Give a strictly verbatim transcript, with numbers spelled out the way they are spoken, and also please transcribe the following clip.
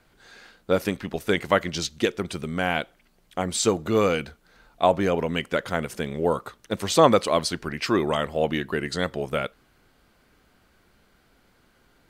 I think people think if I can just get them to the mat, I'm so good, I'll be able to make that kind of thing work. And for some, that's obviously pretty true. Ryan Hall would be a great example of that.